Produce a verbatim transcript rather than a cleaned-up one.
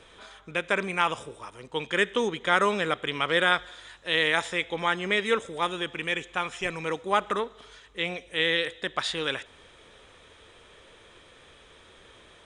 determinado juzgado. En concreto, ubicaron en la primavera, eh, hace como año y medio, el juzgado de primera instancia número cuatro en eh, este Paseo de la Estrella.